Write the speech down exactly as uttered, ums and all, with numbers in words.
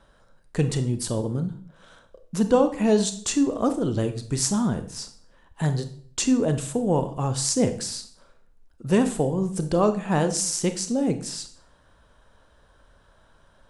continued Solomon. The dog has two other legs besides, and two and four are six. Therefore, the dog has six legs.